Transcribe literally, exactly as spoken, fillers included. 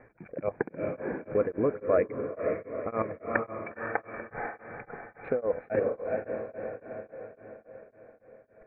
So, what it looks like. Um, so, I,